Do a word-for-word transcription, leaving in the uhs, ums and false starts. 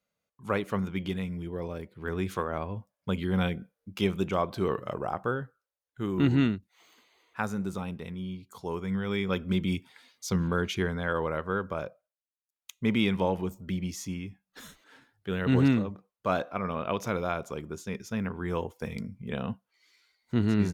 right from the beginning, we were like, really, Pharrell? Like, you're going to give the job to a, a rapper who mm-hmm. hasn't designed any clothing, really? Like, maybe some merch here and there or whatever, but maybe involved with B B C, Billionaire mm-hmm. Boys Club. But I don't know. Outside of that, it's like, this ain't, this ain't a real thing, you know? Mm-hmm. He's